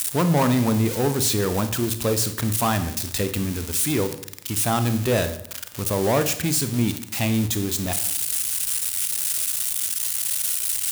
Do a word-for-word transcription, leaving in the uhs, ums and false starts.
One morning when the overseer went to his place of confinement to take him into the field, he found him dead, with a large piece of meat hanging to his neck.